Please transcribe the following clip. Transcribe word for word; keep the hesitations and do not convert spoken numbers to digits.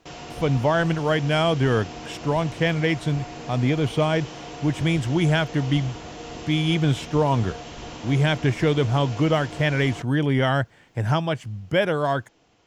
environment right now. There are strong candidates in, on the other side, which means we have to be be even stronger. We have to show them how good our candidates really are and how much better our